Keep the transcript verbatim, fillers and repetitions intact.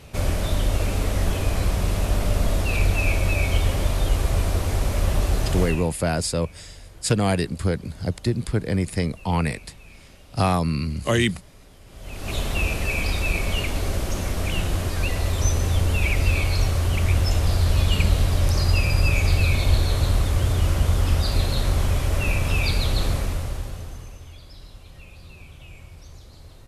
Away real fast, so so no, I didn't put I didn't put anything on it. Um, Are you?